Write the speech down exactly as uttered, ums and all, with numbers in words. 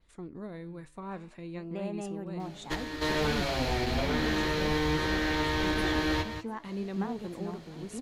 front row where five of her young ladies were wedged. And in a more than audible whisper,